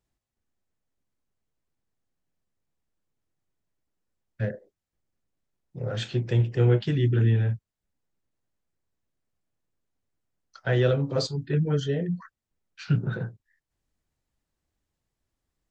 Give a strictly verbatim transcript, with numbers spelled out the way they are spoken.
É, eu acho que tem que ter um equilíbrio ali, né? Aí ela me passa um termogênico.